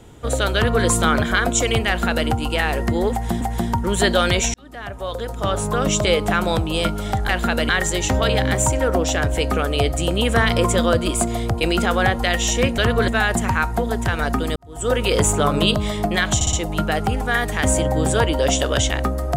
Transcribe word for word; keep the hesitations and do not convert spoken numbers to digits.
استاندار گلستان همچنین در خبری دیگر گفت روز دانشجو در واقع پاسداشت تمامی در خبر ارزش‌های اصیل روشنفکرانه دینی و اعتقادی است که می‌تواند در شکل و تحقق تمدن بزرگ اسلامی نقش بی‌بدیل و تاثیرگذاری داشته باشد.